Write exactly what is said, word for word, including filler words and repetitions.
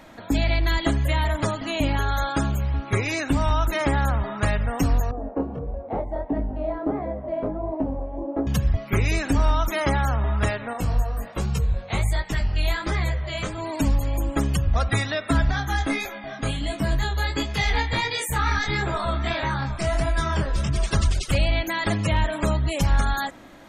तेरे नाल प्यार हो गया की हो गया मैनू ऐसा तकिया मैं तेनू की हो गया मैनू ऐसा तकिया मैं तेनू ओ दिल बदा बदी दिल बदा बदी तेरा तेरी सार हो गया तेरे नाल तेरे नाल प्यार हो गया।